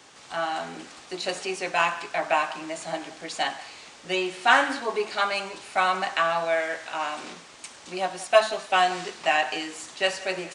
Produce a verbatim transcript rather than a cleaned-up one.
Um, the trustees are, back, are backing this one hundred percent. The funds will be coming from our, um, we have a special fund that is just for the